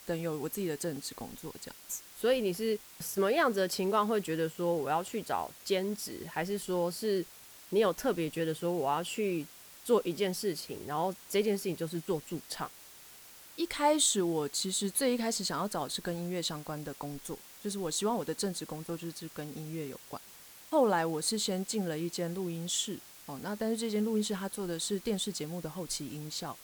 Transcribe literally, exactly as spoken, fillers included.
等有我自己的正职工作这样子。所以你是什么样子的情况会觉得说我要去找兼职，还是说是你有特别觉得说我要去做一件事情，然后这件事情就是做驻唱？一开始我其实最一开始想要找的是跟音乐相关的工作，就是我希望我的正职工作就是跟音乐有关。后来我是先进了一间录音室哦，那但是这间录音室它做的是电视节目的后期音效，